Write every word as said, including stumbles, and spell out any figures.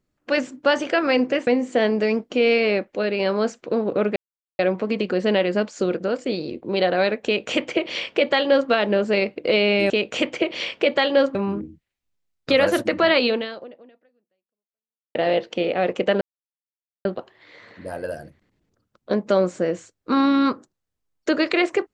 Pues básicamente pensando en que podríamos o- organizar un poquitico de escenarios absurdos y mirar a ver qué, qué, te- qué tal nos va, no sé, eh, qué, qué, te- qué tal nos va. Mm, Me Quiero parece hacerte por bien. ahí una, una, una pregunta a ver qué, a ver qué tal nos va. Dale, dale. Entonces, mm, ¿tú qué crees que